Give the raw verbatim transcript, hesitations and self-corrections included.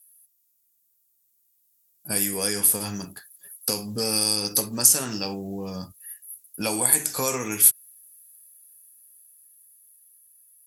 أيوه، أيوه فاهمك. طب طب مثلًا لو لو واحد قرر الف